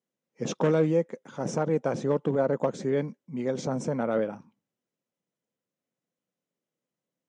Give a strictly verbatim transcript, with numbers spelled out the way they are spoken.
Eskola horiek jazarri eta zigortu beharrekoak ziren Miguel Sanzen arabera.